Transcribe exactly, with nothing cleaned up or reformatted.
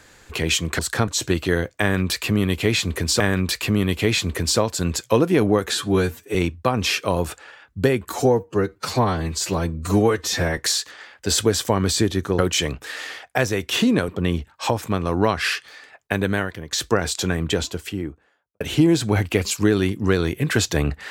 Communication speaker and communication consultant. And communication consultant. Olivia works with a bunch of big corporate clients like Gore-Tex, the Swiss pharmaceutical coaching. As a keynote company, Hoffmann La Roche and American Express, to name just a few. But here's where it gets really, really interesting.